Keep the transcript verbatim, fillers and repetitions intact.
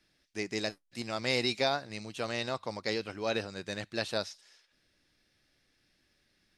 de, de Latinoamérica, ni mucho menos, como que hay otros lugares donde tenés playas